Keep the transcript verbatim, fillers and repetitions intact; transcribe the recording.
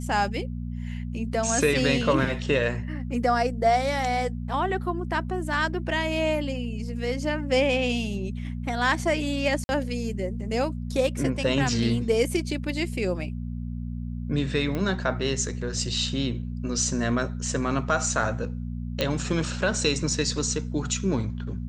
sabe? Então, Sei bem assim, como é que é. então a ideia é, olha como tá pesado para eles, veja bem, relaxa aí a sua vida, entendeu? O que que você tem para mim Entendi. desse tipo de filme? Me veio um na cabeça que eu assisti no cinema semana passada. É um filme francês, não sei se você curte muito.